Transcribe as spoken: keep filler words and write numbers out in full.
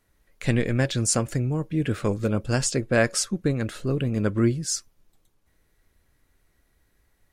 Can you imagine something more beautiful than a plastic bag swooping and floating in a breeze?